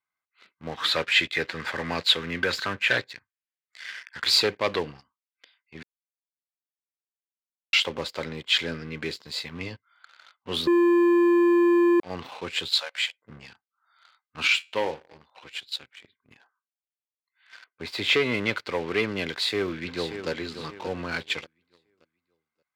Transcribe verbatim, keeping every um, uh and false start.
Мог сообщить эту информацию в небесном чате. Алексей подумал, чтобы остальные члены небесной семьи узнали, он хочет сообщить мне. Но что он хочет сообщить мне? По истечении некоторого времени Алексей увидел вдали знакомые очертания.